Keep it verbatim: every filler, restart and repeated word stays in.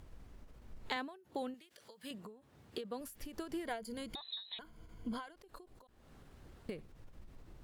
এমন পণ্ডিত, অভিজ্ঞ এবং স্থিতধীর রাজনৈতিক ভারতে খুব কম।